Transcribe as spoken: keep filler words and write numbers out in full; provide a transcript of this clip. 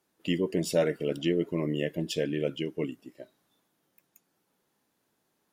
È riduttivo pensare che la geoeconomia cancelli la geopolitica.